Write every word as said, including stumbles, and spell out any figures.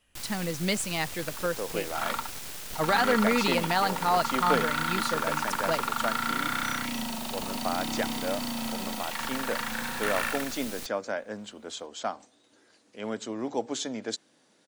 tone is missing after the first hit. A rather moody and melancholic pondering usurps its place. 我们把讲的，我们把听的，都要恭敬地交在恩主的手上，因为主如果不是你的。